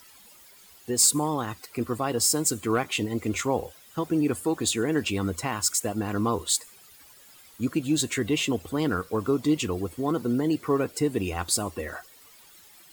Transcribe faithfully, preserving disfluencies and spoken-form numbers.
This small act can provide a sense of direction and control, helping you to focus your energy on the tasks that matter most. You could use a traditional planner or go digital with one of the many productivity apps out there.